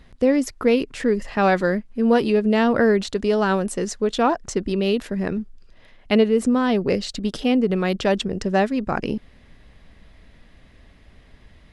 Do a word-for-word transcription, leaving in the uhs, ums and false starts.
There is great truth, however, in what you have now urged of the allowances which ought to be made for him, and it is my wish to be candid in my judgment of everybody.